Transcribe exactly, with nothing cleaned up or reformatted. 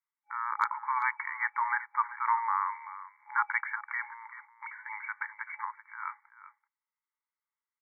Akokoľvek je to mesto, v ktorom napriek všetkému myslím, že bezpečnosť